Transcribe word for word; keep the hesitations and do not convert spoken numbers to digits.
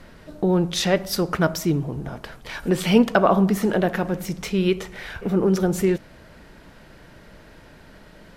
und Chat so knapp siebenhundert. Und es hängt aber auch ein bisschen an der Kapazität von unseren Sales.